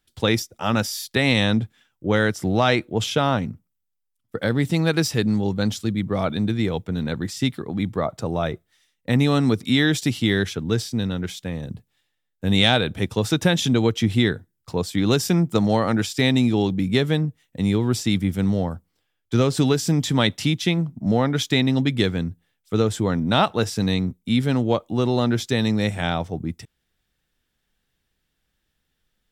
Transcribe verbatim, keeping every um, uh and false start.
placed on a stand where its light will shine. For everything that is hidden will eventually be brought into the open, and every secret will be brought to light. Anyone with ears to hear should listen and understand." Then he added, "Pay close attention to what you hear. The closer you listen, the more understanding you will be given, and you will receive even more. To those who listen to my teaching, more understanding will be given. For those who are not listening, even what little understanding they have will be taken."